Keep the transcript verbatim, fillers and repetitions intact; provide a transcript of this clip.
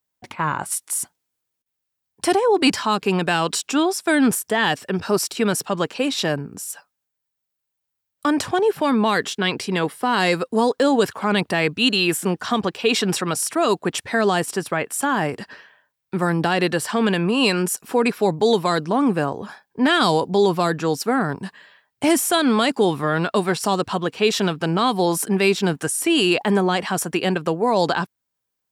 podcasts. Today we'll be talking about Jules Verne's death and posthumous publications. On the twenty-fourth of March nineteen oh five, while ill with chronic diabetes and complications from a stroke which paralyzed his right side, Verne died at his home in Amiens, forty-four Boulevard Longueville, now Boulevard Jules Verne. His son Michael Verne oversaw the publication of the novels Invasion of the Sea and The Lighthouse at the End of the World after